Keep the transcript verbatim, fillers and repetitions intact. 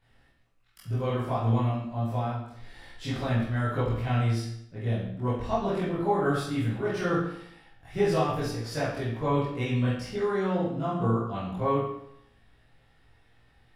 The voter file, the one on, on file, she claimed Maricopa County's, again, Republican recorder, Stephen Richer, his office accepted, quote, a material number, unquote,